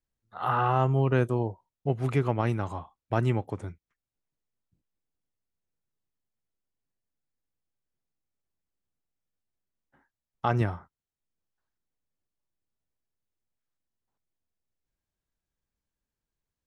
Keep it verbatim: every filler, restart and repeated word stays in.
아무래도 어, 무게가 많이 나가. 많이 먹거든. 아니야.